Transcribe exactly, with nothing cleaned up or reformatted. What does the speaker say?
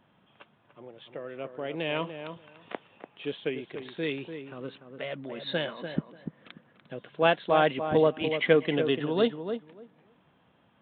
I'm going to start it up right now, just so you can see how this bad boy sounds. Now with the flat slide, you pull up each choke individually.